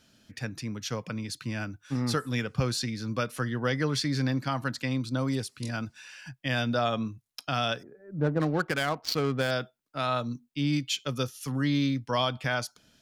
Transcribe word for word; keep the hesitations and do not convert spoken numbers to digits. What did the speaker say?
ten team would show up on E S P N, mm. certainly in the postseason, but for your regular season in conference games, no E S P N. And um, uh, they're going to work it out so that um, each of the three broadcast